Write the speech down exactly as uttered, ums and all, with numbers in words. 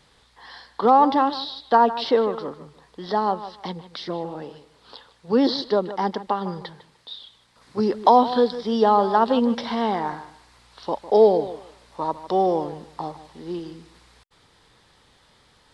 Grant us, thy children, love and joy, wisdom and abundance. We offer thee our loving care for all who are born of thee.